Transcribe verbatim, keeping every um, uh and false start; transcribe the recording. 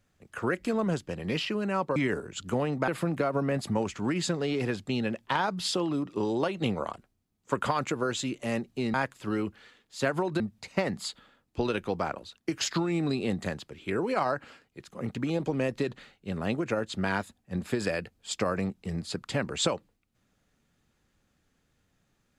Curriculum has been an issue in Alberta for years, going back to different governments. Most recently, it has been an absolute lightning rod for controversy and impact through several intense political battles. Extremely intense. But here we are. It's going to be implemented in language arts, math, and phys ed starting in September. So